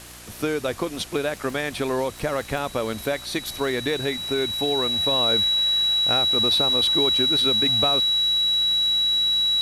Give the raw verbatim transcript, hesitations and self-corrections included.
third. They couldn't split Acromantula or Caracapo. In fact, six three a dead heat third, four and five after the summer scorcher. This is a big buzz.